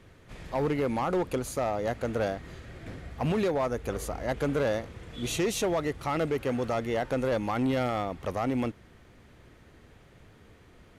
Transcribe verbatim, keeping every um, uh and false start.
ಅವರಿಗೆ ಮಾಡುವ ಕೆಲಸ ಯಾಕಂದರೆ ಅಮೂಲ್ಯವಾದ ಕೆಲಸ, ಯಾಕಂದರೆ ವಿಶೇಷವಾಗಿ ಕಾಣಬೇಕೆಂಬುದಾಗಿ. ಯಾಕಂದರೆ ಮಾನ್ಯ ಪ್ರಧಾನಿ ಮಂತ್ರಿ